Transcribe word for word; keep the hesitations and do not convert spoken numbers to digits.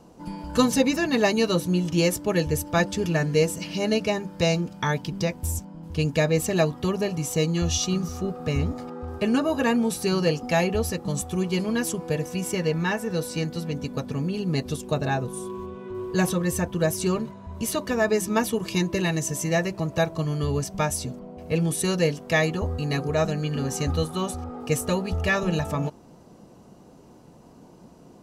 Concebido en el año dos mil diez por el despacho irlandés Heneghan Peng Architects, que encabeza el autor del diseño Shim Fu Peng, el nuevo Gran Museo del Cairo se construye en una superficie de más de doscientos veinticuatro mil metros cuadrados. La sobresaturación hizo cada vez más urgente la necesidad de contar con un nuevo espacio. El Museo del Cairo, inaugurado en mil novecientos dos, que está ubicado en la famosa